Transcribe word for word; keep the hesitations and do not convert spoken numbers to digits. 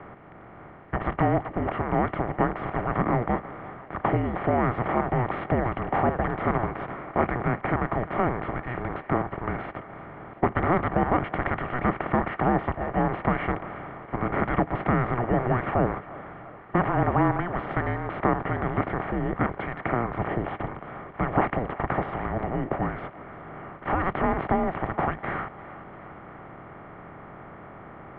Dark autumn night on the banks of the River Elbe, the coal fires of Hamburg's stolid and crumbling tenements adding their chemical tang to the evening's damp mist. We'd been handed my match ticket as we left Feldstrasse at U-Bahn station, and then headed up the stairs in a one-way throng. Everyone around me was singing, stamping, and letting fall emptied cans of Holsten. They rattled percussively on the walkways. Through the turnstiles with a creak,